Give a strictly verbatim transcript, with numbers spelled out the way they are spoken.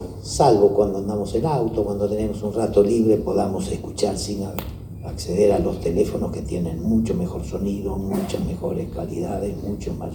salvo cuando andamos en auto, cuando tenemos un rato libre, podamos escuchar sin acceder a los teléfonos que tienen mucho mejor sonido, muchas mejores calidades, mucho más